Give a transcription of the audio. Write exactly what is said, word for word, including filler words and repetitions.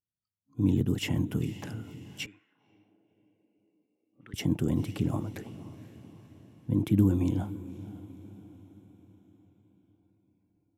milleduecento Ital, C, duecentoventi chilometri, ventiduemila.